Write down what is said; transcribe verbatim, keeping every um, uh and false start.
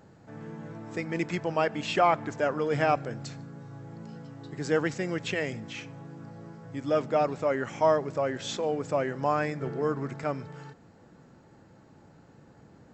I think many people might be shocked if that really happened, because everything would change. You'd love God with all your heart, with all your soul, with all your mind. The Word would come